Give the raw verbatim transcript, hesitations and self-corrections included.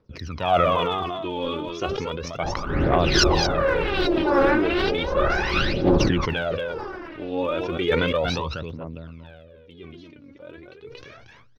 liksom till armarna, då sätter man det strax och stryper ner det. Och för benen då så sätter man den biomuskeln ungefär högt upp.